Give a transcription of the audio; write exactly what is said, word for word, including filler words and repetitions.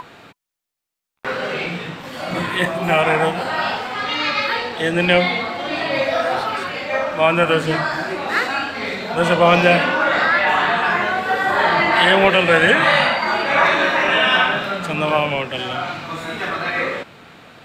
ఏం తిన్నావు? బాగుందా దోశ? దోశ బాగుందా? ఏం హోటల్ అది? చందమామ హోటల్లో.